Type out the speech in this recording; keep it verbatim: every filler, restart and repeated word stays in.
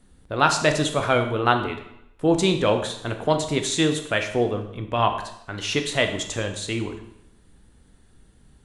The last letters for home were landed. Fourteen dogs and a quantity of seal's flesh for them embarked, and the ship's head was turned seaward.